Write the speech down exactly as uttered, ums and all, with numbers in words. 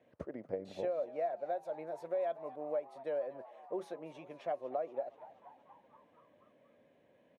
pretty painful. Sure, yeah, but that's, I mean, that's a very admirable way to do it, and also it means you can travel light. You don't